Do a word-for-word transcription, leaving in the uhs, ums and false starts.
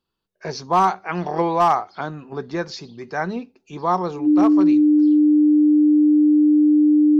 Es va enrolar en l'exèrcit britànic i va resultar ferit.